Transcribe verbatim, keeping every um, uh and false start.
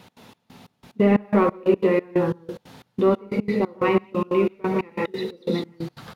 They are probably diurnal, though this is surmised only from captive specimens.